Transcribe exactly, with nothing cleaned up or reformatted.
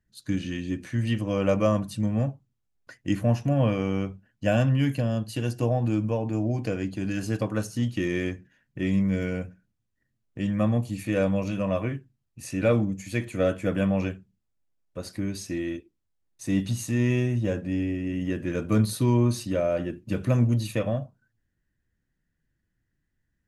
parce que j'ai j'ai pu vivre là-bas un petit moment. Et franchement, il n'y a rien de mieux qu'un petit restaurant de bord de route avec des assiettes en plastique et, et une, euh, et une maman qui fait à manger dans la rue. C'est là où tu sais que tu vas, tu vas bien manger. Parce que c'est c'est épicé, il y a des, il y a de la bonne sauce, il y a, il y a, il y a plein de goûts différents.